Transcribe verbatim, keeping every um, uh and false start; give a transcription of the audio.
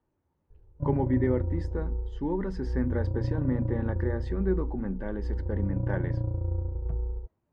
Como videoartista, su obra se centra especialmente en la creación de documentales experimentales.